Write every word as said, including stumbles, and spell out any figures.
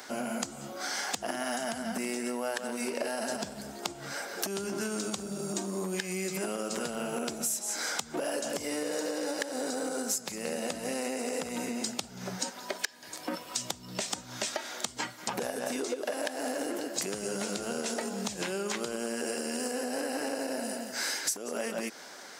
I did what we had to do with others, but you escaped. That you had gone away, so I became